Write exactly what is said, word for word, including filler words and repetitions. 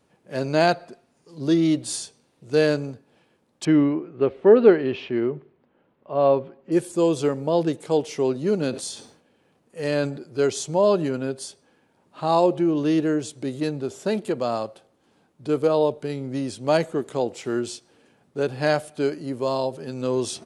And that leads then to the further issue of if those are multicultural units and they're small units, how do leaders begin to think about developing these microcultures that have to evolve in those